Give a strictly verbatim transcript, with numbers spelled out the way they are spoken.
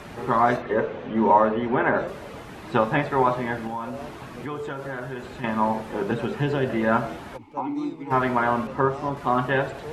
surprised if you are the winner. So thanks for watching, everyone. Go check out his channel. Uh, this was his idea. I'm having my own personal contest